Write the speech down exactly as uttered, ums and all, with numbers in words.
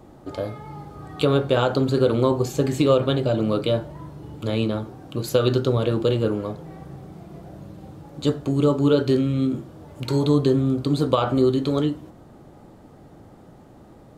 क्या मैं प्यार तुमसे करूँगा, गुस्सा किसी और पर निकालूंगा क्या? नहीं ना, गुस्सा भी तो तुम्हारे ऊपर ही करूँगा। जब पूरा पूरा दिन, दो दो दिन तुमसे बात नहीं होती, तुम्हारी